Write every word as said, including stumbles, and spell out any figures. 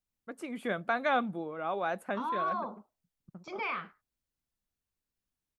什么竞选班干部，然后我还参选了什么。哦，真的呀？